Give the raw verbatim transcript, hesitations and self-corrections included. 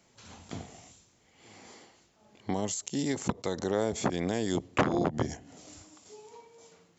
морские фотографии на ютубе